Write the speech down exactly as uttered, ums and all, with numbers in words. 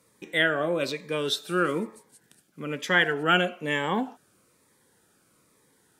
arrow as it goes through. I'm going to try to run it now.